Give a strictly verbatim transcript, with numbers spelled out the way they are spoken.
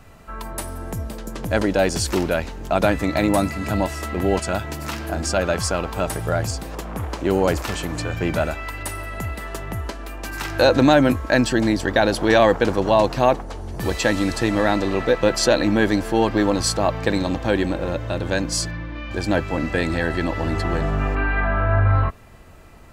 Every day is a school day. I don't think anyone can come off the water and say they've sailed a perfect race. You're always pushing to be better. At the moment, entering these regattas, we are a bit of a wild card. We're changing the team around a little bit, but certainly moving forward, we want to start getting on the podium at, at events. There's no point in being here if you're not wanting to win.